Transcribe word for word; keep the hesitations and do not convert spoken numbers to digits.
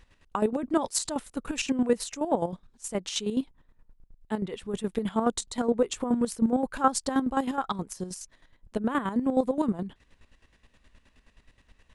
"I would not stuff the cushion with straw," said she, and it would have been hard to tell which one was the more cast down by her answers, the man or the woman.